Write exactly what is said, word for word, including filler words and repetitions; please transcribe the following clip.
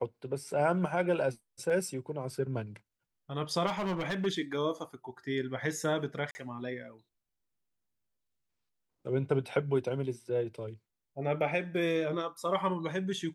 حط بس اهم حاجة الاساس يكون عصير مانجا. انا بصراحة ما بحبش الجوافة في الكوكتيل، بحسها بترخم عليا قوي. طب انت بتحبه يتعمل ازاي طيب؟ انا بحب انا بصراحة ما بحبش